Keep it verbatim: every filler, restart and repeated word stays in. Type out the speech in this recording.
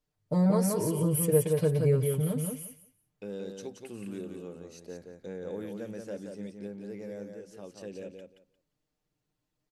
Onu nasıl uzun süre tutabiliyorsunuz? Ee, çok tuzluyoruz onu işte. Ee, o yüzden mesela biz yemeklerimize genelde salçayla yaptık.